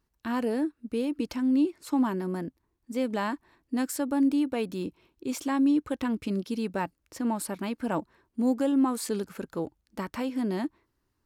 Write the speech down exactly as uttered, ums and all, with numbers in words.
आरो बे बिथांनि समानोमोन, जेब्ला नक्शबन्दी बायदि इस्लामी फोथांफिनगिरिबाद सोमावसारनायफोराव मुगल मावसोलोफोरखौ दाथाइ होनो